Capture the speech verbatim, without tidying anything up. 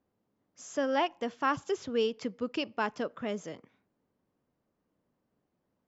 select the fastest way to Bukit Batok Crescent